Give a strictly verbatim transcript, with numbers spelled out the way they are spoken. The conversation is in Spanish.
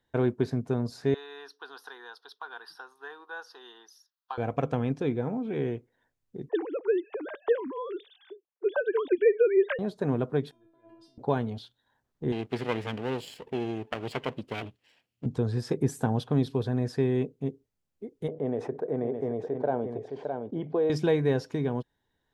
Claro, y pues entonces, pues nuestra idea es pues pagar estas deudas, es pagar apartamento, digamos. Eh, eh, años tenemos la proyección de pagar los cinco años, eh, pues realizando los eh, pagos a capital. Entonces eh, estamos con mi esposa en ese, eh, eh, en ese, en, e- en ese trámite. Y pues la idea es que, digamos,